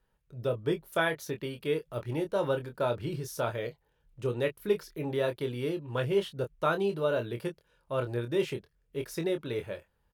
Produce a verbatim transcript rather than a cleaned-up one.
The big fat city के अभिनेता वर्ग का भी हिस्सा हैं, जो नेटफ़्लिक्स इंडिया के लिए महेश दत्तानी द्वारा लिखित और निर्देशित एक सिने प्ले है।